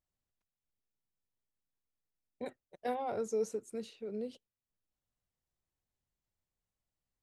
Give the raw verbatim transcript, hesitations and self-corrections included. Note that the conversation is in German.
Ja, ja, also ist jetzt nicht, nicht.